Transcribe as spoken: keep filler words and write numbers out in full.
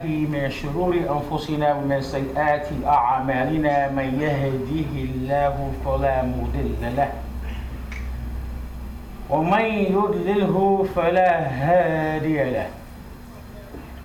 من شرور أنفسنا ومن سيئات أعمالنا من يهده الله فلا مضل له ومن يضلله فلا هادي له